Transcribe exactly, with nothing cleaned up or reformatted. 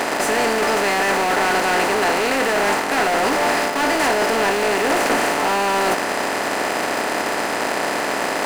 ഇന്നിപ്പോൾ വേറെ മോഡലാണ് കാണിക്കുന്നത്. നല്ലൊരു റെഡ് കളറും അതിനകത്ത് നല്ലൊരു